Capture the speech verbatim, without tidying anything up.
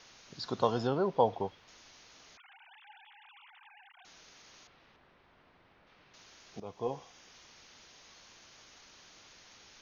Est-ce que t'as réservé ou pas encore? D'accord.